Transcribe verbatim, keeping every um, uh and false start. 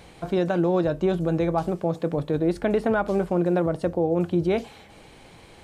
काफ़ी ज़्यादा लो हो जाती है उस बंदे के पास में पहुँचते पहुँचते। तो इस कंडीशन में आप अपने फ़ोन के अंदर व्हाट्सएप को ऑन कीजिए।